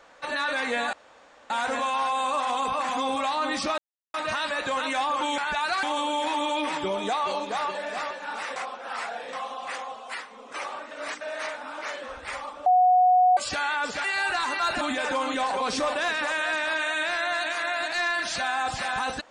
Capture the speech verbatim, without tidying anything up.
نوه ارباب نورانی شد همه دنیا بود در بود دنیا شب رحمت توی دنیا شده امشب